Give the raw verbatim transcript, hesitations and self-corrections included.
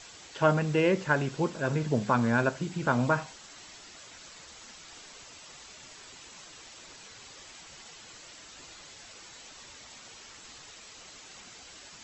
ชอนเมนเดสชาลีพุทธอะไรที่ผมฟังเลยนะแล้วพี่พี่ฟังปะ